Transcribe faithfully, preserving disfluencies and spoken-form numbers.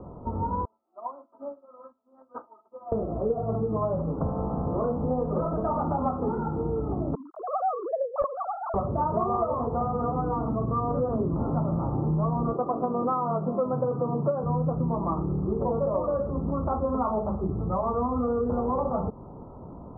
No entiendo, no entiendo por qué. Ahí ha pasado eso. No entiendo. ¿Qué está pasando aquí? No, no está pasando nada, simplemente le pregunté, ¿dónde está su mamá? ¿Y por qué tú le estás haciendo la boca así? No, no, no le di la boca.